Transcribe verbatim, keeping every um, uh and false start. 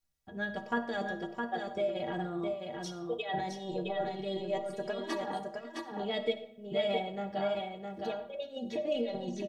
なんかパターとかパターってあのちっこい穴に汚れ入れるやつとかが苦手で、なんか逆に距離が短